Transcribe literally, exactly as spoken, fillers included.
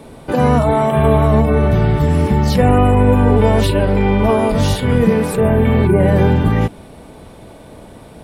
到教我什么是尊严。